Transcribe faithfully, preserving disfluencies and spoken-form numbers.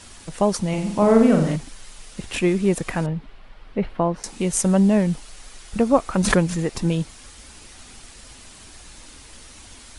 A false name or a real name? If true, he is a canon. If false, he is some unknown. But of what consequence is it to me?